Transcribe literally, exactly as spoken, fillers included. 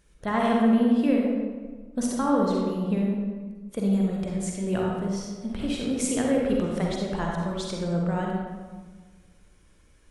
that I have remained here, must always remain here, sitting at my desk in the office and patiently see other people fetch their passports to go abroad.